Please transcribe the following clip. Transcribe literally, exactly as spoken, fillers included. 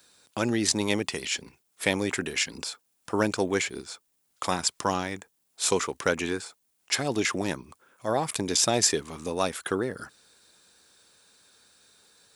unreasoning imitation, family traditions, parental wishes, class pride, social prejudice, childish whim are often decisive of the life career.